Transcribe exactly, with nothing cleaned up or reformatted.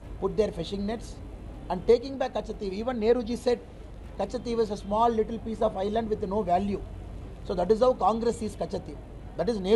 put their fishing nets and taking back Kachativi. Even Nehruji said Kachativi is a small little piece of island with no value. So that is how Congress sees Kachativi. That is Nehru.